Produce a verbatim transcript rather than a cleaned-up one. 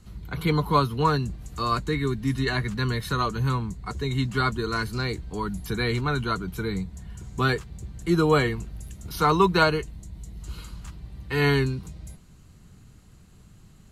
I came across one, uh, I think it was D J Academic, shout out to him. I think he dropped it last night or today. He might have dropped it today. But either way, so I looked at it and